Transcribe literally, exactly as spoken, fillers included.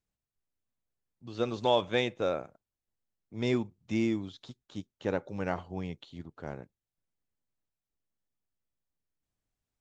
dos anos noventa. Meu Deus, que, que, que era como era ruim aquilo, cara.